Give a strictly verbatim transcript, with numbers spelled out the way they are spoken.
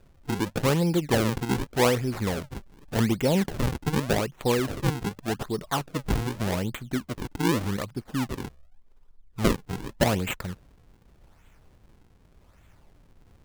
he determined again to destroy his notes, and began casting about for a subject which would occupy his mind to the exclusion of the future. Milton Spanish